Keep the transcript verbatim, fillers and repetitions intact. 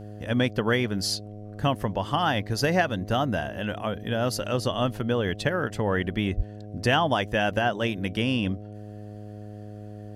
and make the Ravens come from behind, because they haven't done that. And uh, you know, it was, it was an unfamiliar territory to be down like that that late in the game.